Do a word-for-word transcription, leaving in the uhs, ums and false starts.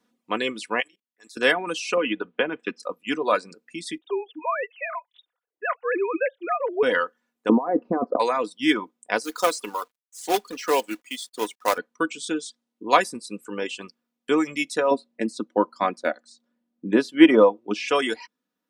My name is Randy, and today I want to show you the benefits of utilizing the P C Tools My Accounts. Now for anyone that's not aware, the My Accounts allows you, as a customer, full control of your P C Tools product purchases, license information, billing details, and support contacts. This video will show you